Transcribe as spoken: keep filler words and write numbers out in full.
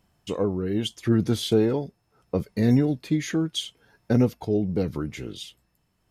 are raised through the sale of annual T-shirts and of cold beverages.